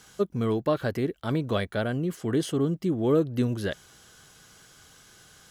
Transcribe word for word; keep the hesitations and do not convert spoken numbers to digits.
वळख मेळोवपाखातीर आमी गोंयकारांनी फुडें सरून ती वळख दिवंक जाय.